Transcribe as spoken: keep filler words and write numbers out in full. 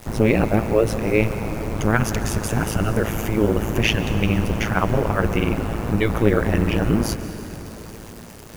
So yeah, that was a drastic success. Another fuel-efficient means of travel are the nuclear engines.